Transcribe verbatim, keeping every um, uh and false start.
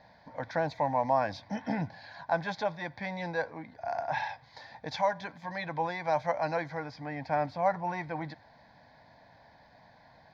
or transform our minds. I'm just of the opinion that we, uh, it's hard to, for me to believe, I've heard, I know you've heard this a million times, it's hard to believe that we